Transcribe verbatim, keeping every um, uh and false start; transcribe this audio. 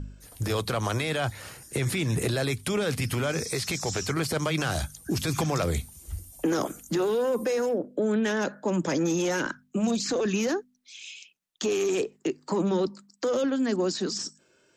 de otra manera. En fin, la lectura del titular es que Ecopetrol está envainada. ¿Usted cómo la ve? No, yo veo una compañía muy sólida que, como todos los negocios